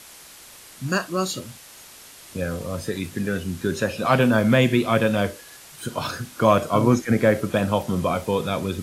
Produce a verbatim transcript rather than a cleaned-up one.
Matt Russell. Yeah, well, I think he's been doing some good sessions. I don't know. Maybe I don't know. God, I was going to go for Ben Hoffman, but I thought that was